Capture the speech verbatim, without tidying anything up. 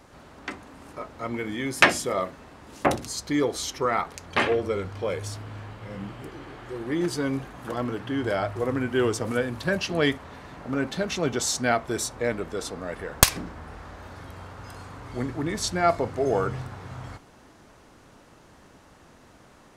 I'm going to use this uh, steel strap to hold it in place. And the reason why I'm going to do that, what I'm going to do is I'm going to intentionally, I'm going to intentionally just snap this end of this one right here. When, when you snap a board,